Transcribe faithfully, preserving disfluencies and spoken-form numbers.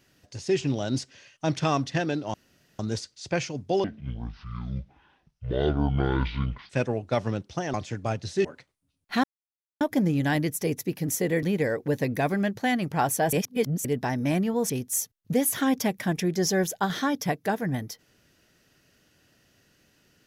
Decision Lens. I'm Tom Temin on, on this special bulletin review, modernizing federal government plan sponsored by Decision. How, how can the United States be considered leader with a government planning process initiated by manual states? This high-tech country deserves a high-tech government.